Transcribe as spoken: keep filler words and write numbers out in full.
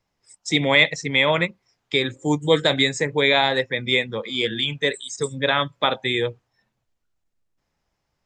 Simoe- Simeone, que el fútbol también se juega defendiendo y el Inter hizo un gran partido.